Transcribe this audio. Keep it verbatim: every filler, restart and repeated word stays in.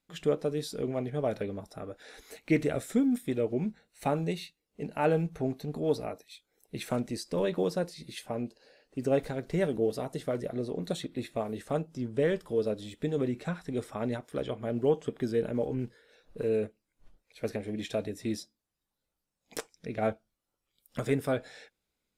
gestört, dass ich es irgendwann nicht mehr weitergemacht habe. G T A fünf wiederum fand ich in allen Punkten großartig. Ich fand die Story großartig, ich fand die drei Charaktere großartig, weil sie alle so unterschiedlich waren. Ich fand die Welt großartig. Ich bin über die Karte gefahren. Ihr habt vielleicht auch meinen Roadtrip gesehen, einmal um, äh, ich weiß gar nicht mehr, wie die Stadt jetzt hieß. Egal. Auf jeden Fall